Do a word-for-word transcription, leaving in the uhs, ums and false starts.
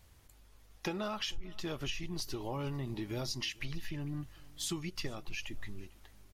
Danach spielte er verschiedenste Rollen in diversen Spielfilmen sowie Theaterstücken mit.